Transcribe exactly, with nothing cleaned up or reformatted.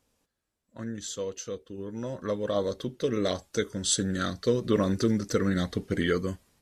Ogni socio a turno lavorava tutto il latte consegnato durante un determinato periodo.